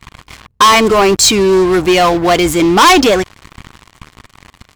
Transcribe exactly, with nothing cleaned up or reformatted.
I'm going to reveal what is in my daily